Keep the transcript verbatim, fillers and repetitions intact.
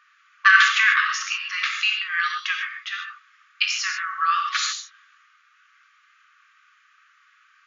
After asking the funeral director, is there a rose?